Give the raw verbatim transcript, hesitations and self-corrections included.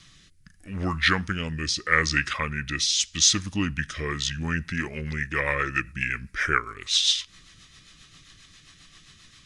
we're jumping on this as a Kanye diss specifically because you ain't the only guy that be in Paris.